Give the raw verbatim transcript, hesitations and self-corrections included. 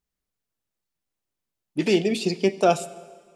Bir belli bir şirkette as